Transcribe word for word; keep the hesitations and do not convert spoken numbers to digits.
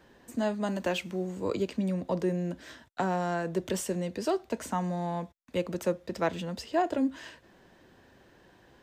В мене теж був як мінімум один е, депресивний епізод, так само, якби це підтверджено психіатром.